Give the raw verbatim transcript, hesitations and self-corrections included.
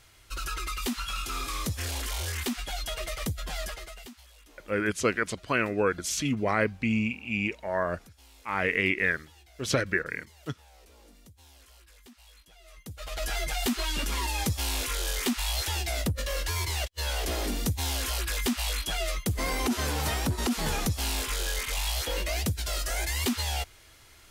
It's like it's a play on word. It's C Y B E R I A N for Siberian.